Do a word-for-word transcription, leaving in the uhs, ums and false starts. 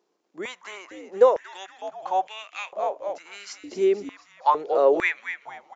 We did not cooperate with this team on a whim.